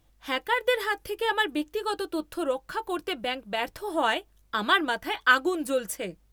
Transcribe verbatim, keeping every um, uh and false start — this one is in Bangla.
হ্যাকারদের হাত থেকে আমার ব্যক্তিগত তথ্য রক্ষা করতে ব্যাঙ্ক ব্যর্থ হওয়ায় আমার মাথায় আগুন জ্বলছে।